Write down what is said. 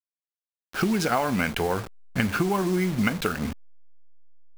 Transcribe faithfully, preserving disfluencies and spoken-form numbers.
Who is our mentor, and who are we mentoring?